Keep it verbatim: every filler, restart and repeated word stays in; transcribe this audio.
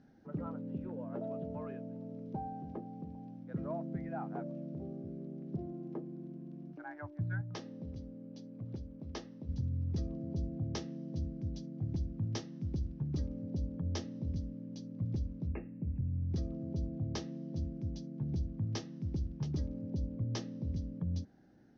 I'm honest as you are, that's what's worrying me. Get it all figured out, haven't you? Can I help you, sir?